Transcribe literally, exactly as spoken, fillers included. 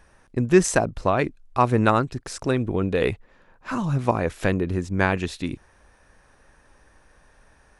In this sad plight, Avenant exclaimed one day, "How have I offended his Majesty?"